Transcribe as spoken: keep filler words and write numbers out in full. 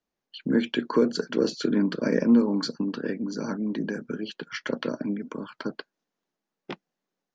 Ich möchte kurz etwas zu den drei Änderungsanträgen sagen, die der Berichterstatter eingebracht hat.